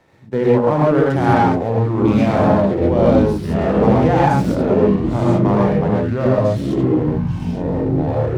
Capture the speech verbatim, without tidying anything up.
they were under attack over, you know, it was, uh, my guess, uh, my, my guess, uh,